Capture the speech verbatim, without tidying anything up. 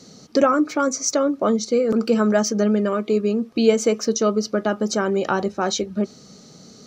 दौरान Francis town पहुंचते उनके हमरा सदर मिनार टेविंग पी एस एक सौ चौबीस बटा पचानवे आरिफ आशिक भट्ट